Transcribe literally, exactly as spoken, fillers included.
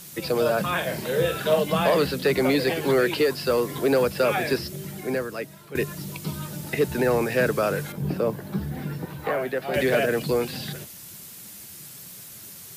Take some of that. There is no liar. All of us have taken music when we were kids, so we know what's up. It's just we never like put it, hit the nail on the head about it. So yeah, we definitely do have that influence.